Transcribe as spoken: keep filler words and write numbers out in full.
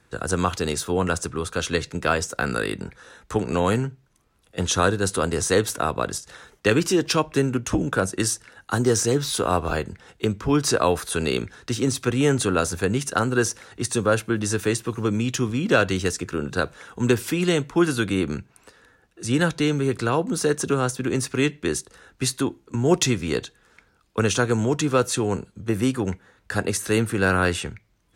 Also mach dir nichts vor und lass dir bloß keinen schlechten Geist einreden. Punkt neun. Entscheide, dass du an dir selbst arbeitest. Der wichtigste Job, den du tun kannst, ist, an dir selbst zu arbeiten, Impulse aufzunehmen, dich inspirieren zu lassen. Für nichts anderes ist zum Beispiel diese Facebook-Gruppe MeTooVida, die ich jetzt gegründet habe, um dir viele Impulse zu geben. Je nachdem, welche Glaubenssätze du hast, wie du inspiriert bist, bist du motiviert. Und eine starke Motivation, Bewegung kann extrem viel erreichen.